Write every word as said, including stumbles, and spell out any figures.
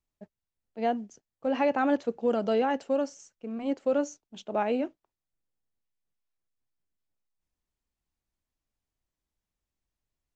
بجد كل حاجة اتعملت في الكورة، ضيعت فرص، كمية فرص مش طبيعية.